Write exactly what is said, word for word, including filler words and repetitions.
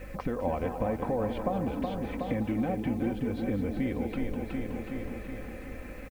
Their audit by correspondence and do not do business in the field.